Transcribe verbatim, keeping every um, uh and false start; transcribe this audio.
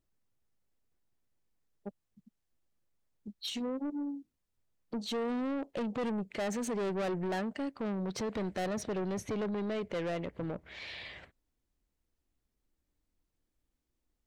Yo, yo, eh, pero mi casa sería igual blanca, con muchas ventanas, pero un estilo muy mediterráneo, como